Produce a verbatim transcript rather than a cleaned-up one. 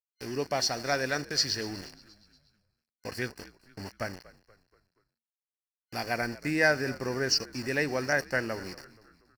Europa saldrá adelante si se une. Por cierto, como España. La garantía del progreso y de la igualdad está en la unidad.